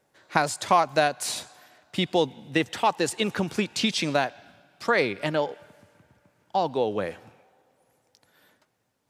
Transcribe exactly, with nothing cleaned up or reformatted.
has taught that people, they've taught this incomplete teaching that pray and it'll all go away.